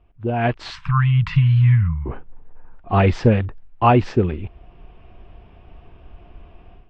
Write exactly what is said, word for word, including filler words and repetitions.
That's three T U, I said icily.